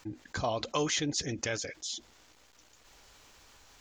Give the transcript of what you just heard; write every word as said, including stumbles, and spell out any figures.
called Oceans and Deserts.